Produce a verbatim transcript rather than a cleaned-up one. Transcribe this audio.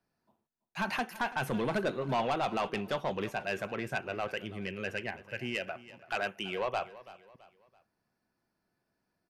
ถ้าถ้าถ้าสมมติว่าถ้าเกิดมองว่าเราเราเป็นเจ้าของบริษัทอะไรสักบริษัทแล้วเราจะ implement อะไรสักอย่างเพื่อที่จะแบบการันตีว่าแบบ